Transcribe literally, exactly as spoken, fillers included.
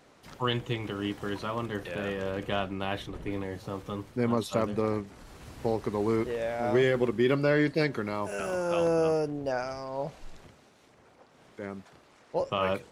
Printing the Reapers. I wonder if yeah. they uh, got a National Athena or something. They must have the bulk of the loot. Yeah. Are we able to beat them there, you think, or no? Uh, no. no. Damn. Well, but like,